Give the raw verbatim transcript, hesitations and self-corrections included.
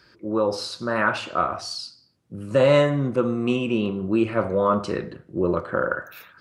will smash us, then the meeting we have wanted will occur.